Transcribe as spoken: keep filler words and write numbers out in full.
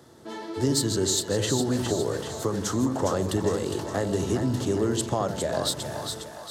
This is a special report from True Crime Today and the Hidden Killers podcast.